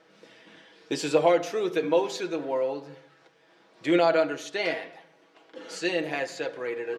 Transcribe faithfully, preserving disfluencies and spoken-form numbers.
This is a hard truth that most of the world do not understand. Sin has separated us